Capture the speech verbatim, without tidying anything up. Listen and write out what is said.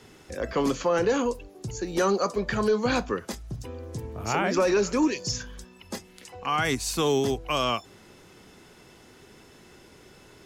And I come to find out, it's a young up-and-coming rapper. All so right. he's like, let's do this. All right, so uh,